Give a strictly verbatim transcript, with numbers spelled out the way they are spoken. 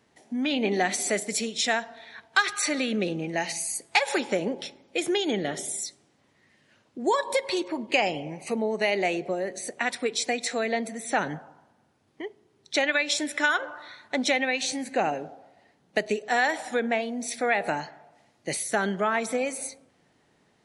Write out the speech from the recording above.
Meaningless, says the teacher. Utterly meaningless. Everything is meaningless. What do people gain from all their labours at which they toil under the sun? Hmm? Generations come and generations go, but the earth remains forever. The sun rises